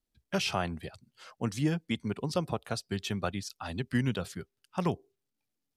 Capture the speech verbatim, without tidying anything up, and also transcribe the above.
erscheinen werden. Und wir bieten mit unserem Podcast Bildschirm Buddies eine Bühne dafür. Hallo!